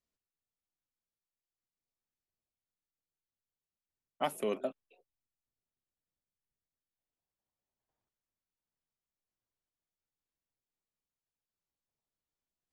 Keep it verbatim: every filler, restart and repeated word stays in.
I thought that.